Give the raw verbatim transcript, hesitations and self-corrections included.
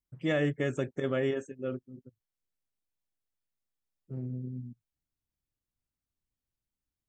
क्या ही कह सकते हैं भाई ऐसे लड़कों को। हम्म,